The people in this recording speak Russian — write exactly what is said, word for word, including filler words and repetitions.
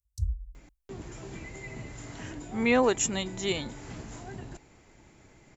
мелочный день